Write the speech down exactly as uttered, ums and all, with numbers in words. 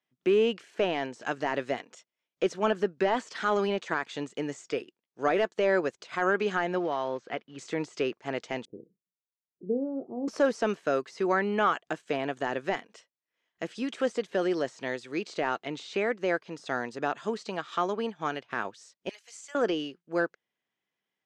Big fans of that event. It's one of the best Halloween attractions in the state, right up there with Terror Behind the Walls at Eastern State Penitentiary. There are also some folks who are not a fan of that event. A few Twisted Philly listeners reached out and shared their concerns about hosting a Halloween haunted house in a facility where